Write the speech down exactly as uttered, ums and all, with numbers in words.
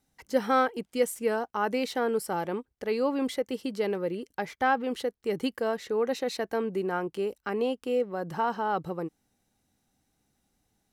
जहाँ इत्यस्य आदेशानुसारं त्रयोविंशतिः जनवरी अष्टाविंशत्यधिक षोडशशतं दिनाङ्के अनेके वधाः अभवन्।